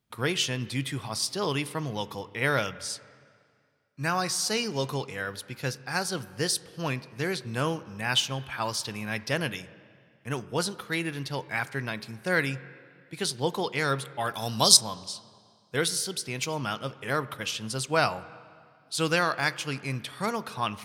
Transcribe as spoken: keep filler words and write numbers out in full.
Migration due to hostility from local Arabs. Now, I say local Arabs because as of this point, there is no national Palestinian identity, and it wasn't created until after nineteen thirty because local Arabs aren't all Muslims. There's a substantial amount of Arab Christians as well. So there are actually internal conflicts